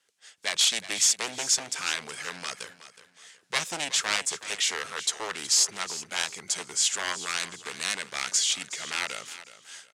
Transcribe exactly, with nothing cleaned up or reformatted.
that she'd be spending some time with her mother. Bethany tried to picture her tortie snuggled back into the straw-lined banana box she'd come out of.